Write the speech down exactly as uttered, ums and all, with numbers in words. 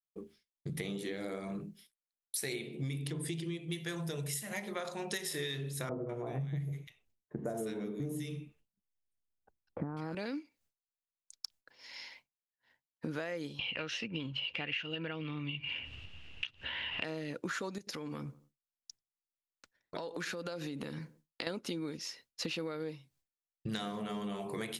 Entende? Ah, sei, me- que eu fique me, me perguntando, o que será que vai acontecer, sabe? Não é? Você tá Sabe vendo algo assim? assim? Cara, véi, é o seguinte, cara, deixa eu lembrar o nome. É o Show de Truman. Ó, o Show da Vida. É antigo esse. Você chegou a ver? Não, não, não. Como é que